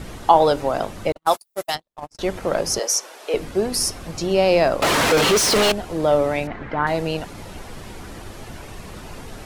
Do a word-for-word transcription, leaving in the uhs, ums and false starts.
Olive oil. It helps prevent osteoporosis. It boosts D A O, the histamine-lowering diamine